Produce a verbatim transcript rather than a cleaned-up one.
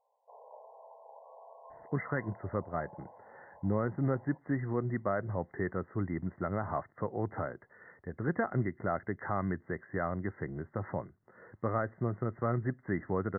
um Schrecken zu verbreiten. neunzehnhundertsiebzig wurden die beiden Haupttäter zu lebenslanger Haft verurteilt. Der dritte Angeklagte kam mit sechs Jahren Gefängnis davon. Bereits neunzehnhundertzweiundsiebzig wollte